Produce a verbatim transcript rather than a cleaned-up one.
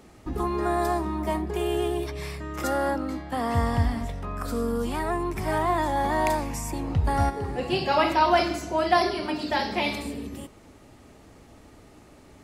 Mengganti tempatku yang kau simpan. Okey, kawan-kawan sekolah ni memang kita akan